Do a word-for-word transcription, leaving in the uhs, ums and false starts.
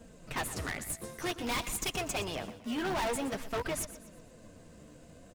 customers. Click Next to continue. Utilizing the focus